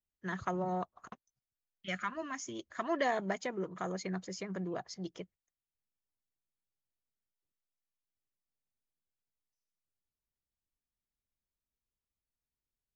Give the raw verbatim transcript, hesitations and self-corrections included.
Nah, kalau ya kamu masih, kamu udah baca belum kalau sinopsis yang kedua sedikit?